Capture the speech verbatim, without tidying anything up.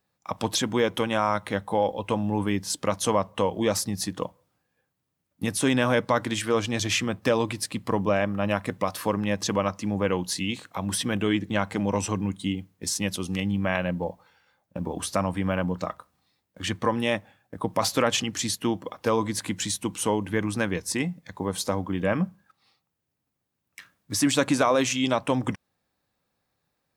a potřebuje to nějak jako o tom mluvit, zpracovat to, ujasnit si to. Něco jiného je pak, když vyloženě řešíme teologický problém na nějaké platformě, třeba na týmu vedoucích a musíme dojít k nějakému rozhodnutí, jestli něco změníme nebo, nebo ustanovíme nebo tak. Takže pro mě jako pastorační přístup a teologický přístup jsou dvě různé věci, jako ve vztahu k lidem. Myslím, že taky záleží na tom, kdo